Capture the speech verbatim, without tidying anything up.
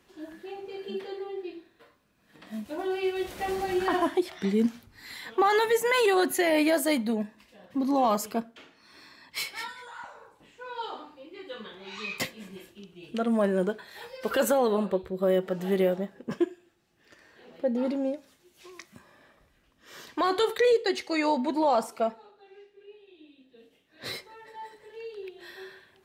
Ай, блін. Ману, візьми його це, я зайду. Будь ласка. Що? Іди до мене, іди, іди. Нормально, да? Показала вам попугая под дверями. Под дверьми. Ма, то в кліточку його, будь ласка.